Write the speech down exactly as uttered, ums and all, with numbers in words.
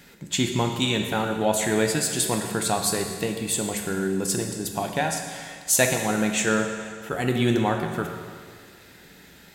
Chief Monkey and founder of Wall Street Oasis. Just wanted to first off say thank you so much for listening to this podcast. Second, want to make sure for any of you in the market for